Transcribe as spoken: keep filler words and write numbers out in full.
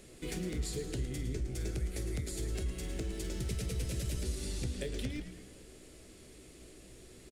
Ρίχνεις εκεί, ρίχνεις εκεί, εκεί.